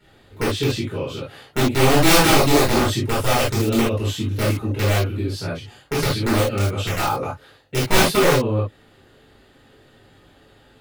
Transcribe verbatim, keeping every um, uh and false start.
qualsiasi cosa, quindi che non vuol dire che non si può fare, che non ho la possibilità di comprare tutti i messaggi. Questa secondo me è una cosa balla, e questo